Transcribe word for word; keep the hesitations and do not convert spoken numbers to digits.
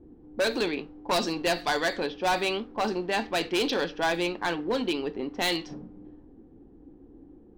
burglary, causing death by reckless driving, causing death by dangerous driving, and wounding with intent.